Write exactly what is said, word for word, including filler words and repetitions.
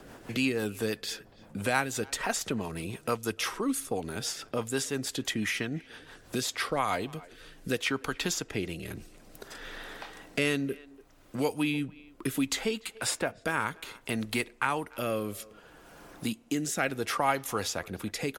idea that that is a testimony of the truthfulness of this institution, this tribe that you're participating in. And what we, if we take a step back and get out of the inside of the tribe for a second, if we take